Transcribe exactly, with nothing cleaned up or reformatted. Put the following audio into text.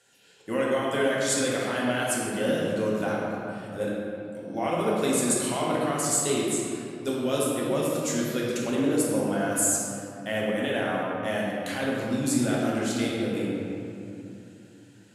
You want to go out there and actually see like a high mass and get it, and go to that one. And then a lot of other places, common across the states, there was it was the truth, like the twenty minutes low mass, and we're in and out, and kind of losing that understanding of being